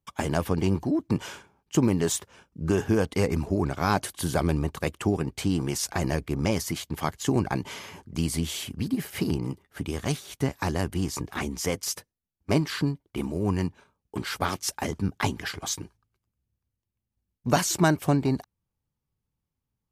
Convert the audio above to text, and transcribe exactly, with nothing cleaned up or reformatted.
Einer von den Guten. Zumindest gehört er im Hohen Rat zusammen mit Rektorin Themis einer gemäßigten Fraktion an, die sich wie die Feen für die Rechte aller Wesen einsetzt, Menschen, Dämonen und Schwarzalben eingeschlossen. Was man von den